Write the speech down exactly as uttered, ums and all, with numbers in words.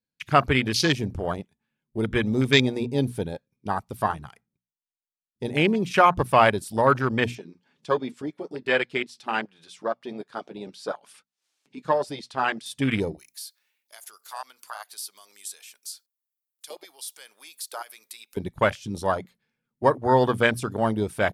company decision point would have been moving in the infinite, not the finite. In aiming Shopify at its larger mission, Toby frequently dedicates time to disrupting the company himself. He calls these times studio weeks, after a common practice among musicians. Toby will spend weeks diving deep into questions like, what world events are going to affect